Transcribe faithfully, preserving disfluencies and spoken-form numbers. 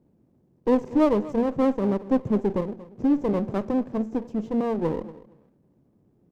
If you're a Singapore's elected president, here's an important constitutional rule.